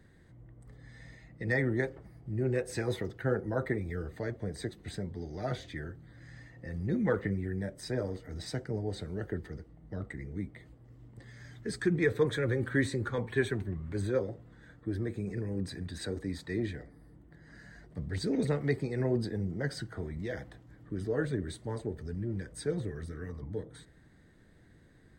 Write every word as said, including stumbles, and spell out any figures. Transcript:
In aggregate, new net sales for the current marketing year are five point six percent below last year, and new marketing year net sales are the second lowest on record for the marketing week. This could be a function of increasing competition from Brazil, who is making inroads into Southeast Asia. But Brazil is not making inroads in Mexico yet, who is largely responsible for the new net sales orders that are on the books.